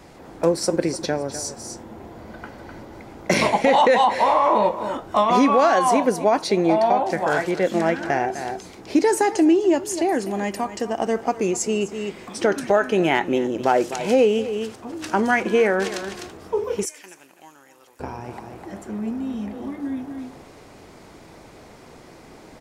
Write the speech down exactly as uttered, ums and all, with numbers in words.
Oh, somebody's jealous. oh, oh, he was. He was watching you talk to her. He didn't like that. He does that to me upstairs when I talk to the other puppies. He starts barking at me like, hey, I'm right here. He's kind of an ornery little guy. That's what we need.